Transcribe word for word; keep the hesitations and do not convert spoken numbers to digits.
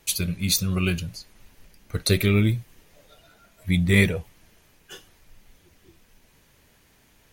interested in Eastern religions, particularly Vedanta.